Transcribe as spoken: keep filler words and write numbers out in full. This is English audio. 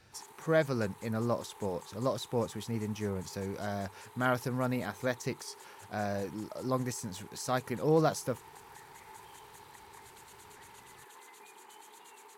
prevalent in a lot of sports, a lot of sports which need endurance. So uh, marathon running, athletics, uh, long distance cycling, all that stuff.